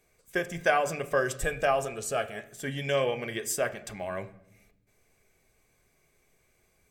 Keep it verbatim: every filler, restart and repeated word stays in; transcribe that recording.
fifty thousand to first, ten thousand to second. So you know I'm going to get second tomorrow.